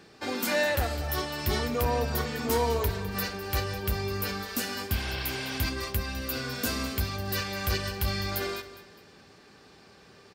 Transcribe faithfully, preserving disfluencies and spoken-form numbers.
Kuzera kuno buri muntu